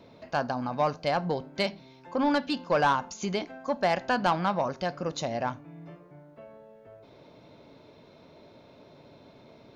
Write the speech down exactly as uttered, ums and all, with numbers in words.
da una volta a botte con una piccola abside coperta da una volta a crociera.